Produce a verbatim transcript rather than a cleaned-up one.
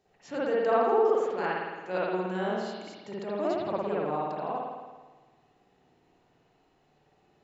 So the doggo looks like the owner, the doggo is probably a wild dog.